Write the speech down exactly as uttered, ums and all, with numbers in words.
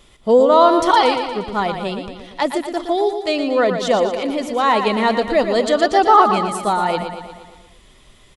"Hold on tight," replied Hank, as if the whole thing were a joke and his wagon had the privilege of a toboggan slide.